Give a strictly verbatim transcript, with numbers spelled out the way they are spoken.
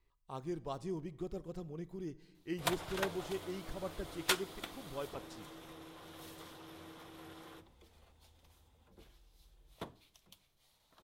আগের বাজে অভিজ্ঞতার কথা মনে করে এই রেস্তোরাঁয় বসে এই খাবারটা চেখে দেখতে খুব ভয় পাচ্ছি।